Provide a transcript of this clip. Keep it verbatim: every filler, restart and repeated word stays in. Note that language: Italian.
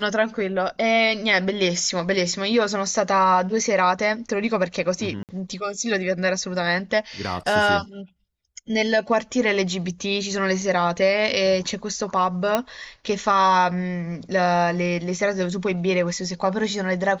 No, tranquillo. E niente, bellissimo, bellissimo. Io sono stata due serate, te lo dico perché così Mhm. ti consiglio di andare assolutamente. Grazie, sì. Ehm, nel quartiere L G B T ci sono le serate e c'è questo pub che fa mm, la- le, le serate dove tu puoi bere queste cose qua, però ci sono le drag